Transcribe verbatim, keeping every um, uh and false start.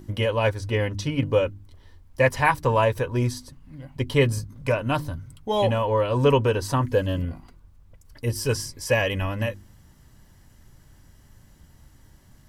get life is guaranteed, but that's half the life. At least yeah. the kids got nothing, well, you know, or a little bit of something, and yeah. it's just sad, you know, and that